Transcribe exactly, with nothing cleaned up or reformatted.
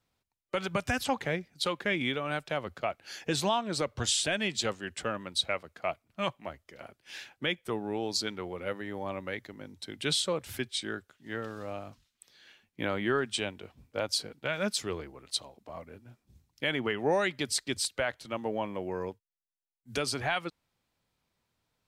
But but that's okay. It's okay. You don't have to have a cut. As long as a percentage of your tournaments have a cut. Oh, my God. Make the rules into whatever you want to make them into, just so it fits your, your uh, you know, your agenda. That's it. That, that's really what it's all about, isn't it? Anyway, Rory gets gets back to number one in the world. Does it have a